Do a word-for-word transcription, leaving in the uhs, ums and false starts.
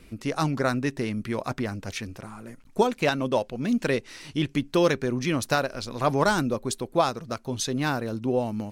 ha un grande tempio a pianta centrale. Qualche anno dopo, mentre il pittore perugino sta lavorando a questo quadro da consegnare al Duomo